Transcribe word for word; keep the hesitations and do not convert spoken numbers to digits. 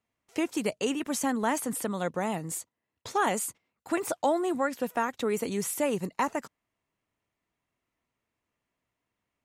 fifty to eighty percent less than similar brands. Plus, Quince only works with factories that use safe and ethical